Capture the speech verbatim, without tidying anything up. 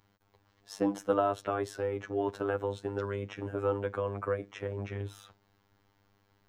Since the last ice age, water levels in the region have undergone great changes.